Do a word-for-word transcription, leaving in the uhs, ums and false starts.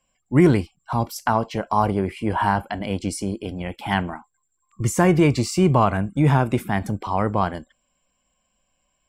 really helps out your audio if you have an A G C in your camera. Beside the A G C button, you have the phantom power button.